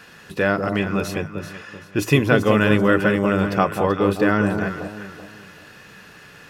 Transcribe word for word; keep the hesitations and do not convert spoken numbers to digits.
down. I mean, listen, listen, this team's not going anywhere if anyone in the top four goes down, and